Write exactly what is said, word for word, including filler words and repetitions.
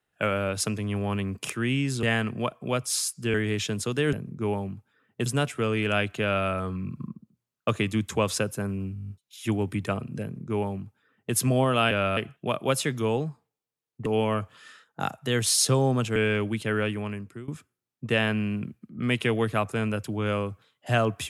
uh, something you want to increase, then what what's the variation? So there, go home. It's not really like, um, okay, do twelve sets and you will be done, then go home. It's more like, uh, what what's your goal? Or uh, there's so much uh, weak area you want to improve. Then make a workout plan that will help